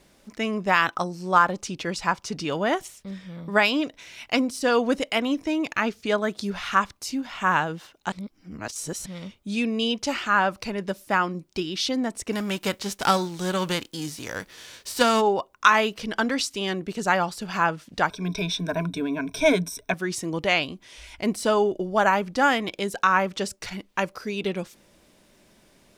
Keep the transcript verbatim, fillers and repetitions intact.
Thing that a lot of teachers have to deal with, mm-hmm. right? And so with anything, I feel like you have to have a mm-hmm. you need to have kind of the foundation that's going to make it just a little bit easier. So I can understand, because I also have documentation that I'm doing on kids every single day. And so what I've done is I've just I've created a